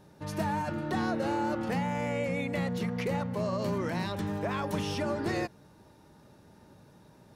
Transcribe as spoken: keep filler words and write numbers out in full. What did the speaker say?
Stabbed all the pain that you kept around. I wish your lips